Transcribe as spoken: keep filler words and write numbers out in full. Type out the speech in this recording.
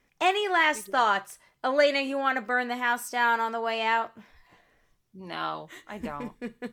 Any last exactly. thoughts? Elena, you want to burn the house down on the way out? No, I don't.